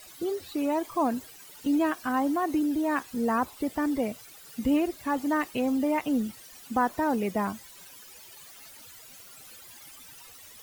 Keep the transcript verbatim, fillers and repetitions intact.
ᱤᱧ ᱥᱮᱭᱟᱨ ᱠᱷᱚᱱ ᱤᱧᱟᱹᱜ ᱟᱭᱢᱟ ᱫᱤᱱ ᱨᱮᱭᱟᱜ ᱞᱟᱵᱷ ᱪᱮᱛᱟᱱ ᱨᱮ ᱰᱷᱮᱨ ᱠᱷᱟᱡᱽᱱᱟ ᱮᱢ ᱨᱮᱭᱟᱜ ᱤᱧ ᱵᱟᱛᱟᱣ ᱞᱮᱫᱟ ᱾